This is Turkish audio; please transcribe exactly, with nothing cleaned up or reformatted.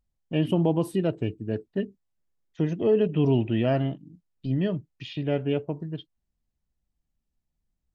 En son babasıyla tehdit etti. Çocuk öyle duruldu. Yani bilmiyorum, bir şeyler de yapabilir.